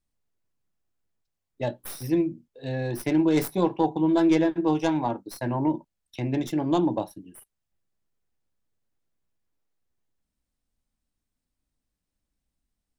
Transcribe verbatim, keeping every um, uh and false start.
Ya sizin e, senin bu eski ortaokulundan gelen bir hocam vardı. Sen onu kendin için ondan mı bahsediyorsun?